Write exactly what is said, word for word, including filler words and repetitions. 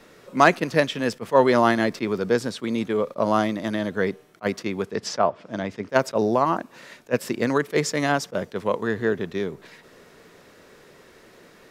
My contention is before we align I T with a business, we need to align and integrate I T with itself. And I think that's a lot. That's the inward-facing aspect of what we're here to do.